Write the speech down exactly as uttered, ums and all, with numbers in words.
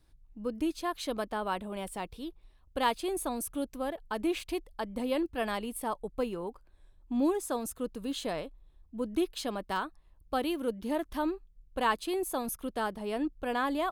बुद्धीच्या क्षमता वाढवण्यासाठी प्राचीन संस्कृतवर अधिष्ठित अध्ययन प्रणालीचा उपयोग, मूळ संस्कृत विषय, बुद्धिक्षमता परिवृद्ध्यर्थं प्राचीन संस्कृताधयन प्रणाल्या